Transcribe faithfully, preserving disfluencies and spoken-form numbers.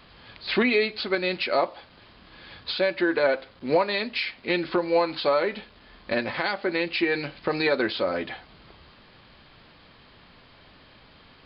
three eighths of an inch up, centered at one inch in from one side and half an inch in from the other side.